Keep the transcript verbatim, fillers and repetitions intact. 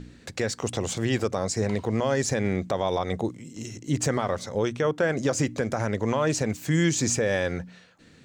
keskustelussa viitataan siihen niin kuin naisen tavallaan niin kuin itsemääräämisen oikeuteen ja sitten tähän niin kuin naisen fyysiseen